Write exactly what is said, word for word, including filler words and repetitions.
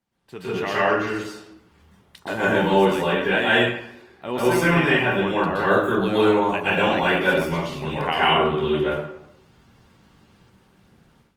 to the, to the Chargers. I've, I've always liked it. I I will, I will say when they had the more darker blue, blue I don't like that as much as the more powder blue. That